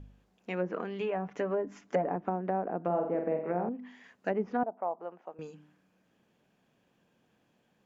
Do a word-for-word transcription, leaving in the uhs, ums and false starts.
It was only afterwards that I found out about their background, but it's not a problem for me.